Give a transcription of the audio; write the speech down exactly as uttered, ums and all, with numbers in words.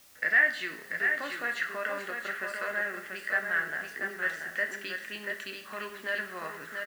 Radził, by posłać chorą do profesora Ludwika Manna z Uniwersyteckiej Kliniki Chorób Nerwowych.